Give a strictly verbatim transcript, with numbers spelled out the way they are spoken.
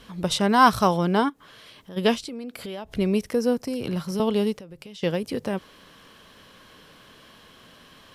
בשנה האחרונה הרגשתי מין קריאה פנימית כזאת, לחזור להיות איתה בקשר. ראיתי אותה